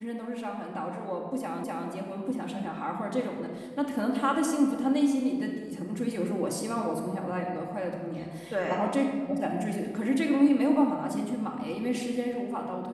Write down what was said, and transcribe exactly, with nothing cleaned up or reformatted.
身都是伤痕，导致我不想想结婚，不想生小孩或者这种的。那可能他的幸福，他内心里的底层追求是我希望我从小到大有个快乐童年，对，然后这我想追求，可是这个东西没有办法拿钱去买呀，因为时间是无法倒退。